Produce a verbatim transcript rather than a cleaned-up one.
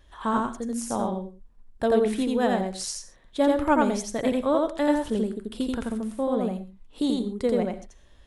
heart and soul. Though in few words, Jem promised that if aught earthly would keep her from falling, he would do it.